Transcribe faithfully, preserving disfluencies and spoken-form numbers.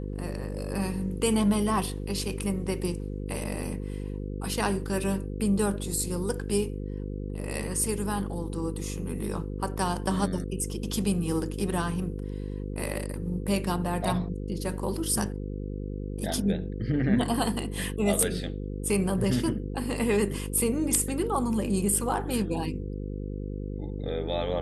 e, denemeler şeklinde bir e, aşağı yukarı bin dört yüz yıllık bir e, serüven olduğu düşünülüyor. Hatta daha hmm. da eski iki bin yıllık İbrahim e, peygamberden ah. bahsedecek olursak. iki... evet, adaşım. Senin adaşın. Evet. Senin isminin onunla ilgisi var mı İbrahim? Var var.